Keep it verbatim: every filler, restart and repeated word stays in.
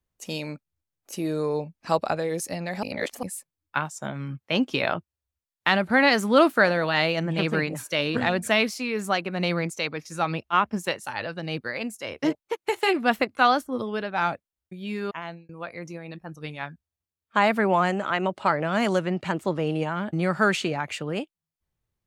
team to help others in their health and injuries. Awesome. Thank you. Annapurna is a little further away in the neighboring state. I would say she is like in the neighboring state, but she's on the opposite side of the neighboring state. But tell us a little bit about you and what you're doing in Pennsylvania. Hi, everyone. I'm Aparna. I live in Pennsylvania, near Hershey, actually.